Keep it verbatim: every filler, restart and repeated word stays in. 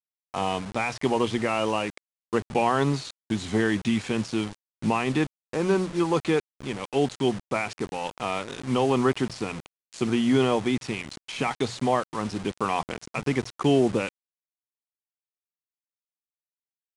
Um, basketball, there's a guy like Rick Barnes, who's very defensive-minded. And then you look at, you know, old-school basketball, uh, Nolan Richardson, some of the U N L V teams. Shaka Smart runs a different offense. I think it's cool that